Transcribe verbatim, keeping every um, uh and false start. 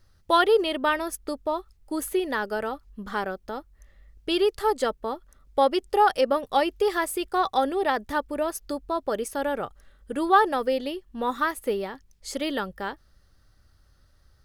ପରିନିର୍ବାଣ ସ୍ତୂପ, କୁଶିନାଗର, ଭାରତ ପିରିଥଜପ, ପବିତ୍ର ଏବଂ ଐତିହାସିକ ଅନୁରାଦ୍ଧାପୁର ସ୍ତୂପ ପରିସରର ରୁୱାନୱେଲି, ମହାସେୟା, ଶ୍ରୀଲଙ୍କା ।